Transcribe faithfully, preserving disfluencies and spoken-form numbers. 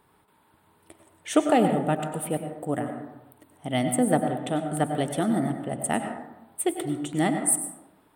Szukaj robaczków jak kura. Ręce zaplecione na plecach, cykliczne,